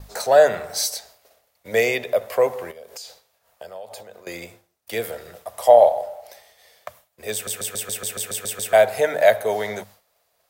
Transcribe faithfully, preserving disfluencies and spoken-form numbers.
cleansed, made appropriate, and ultimately given a call. And his had him echoing the